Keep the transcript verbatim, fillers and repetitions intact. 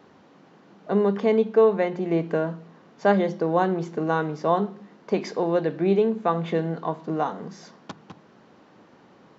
A mechanical ventilator, such as the one Mister Lam is on, takes over the breathing function of the lungs.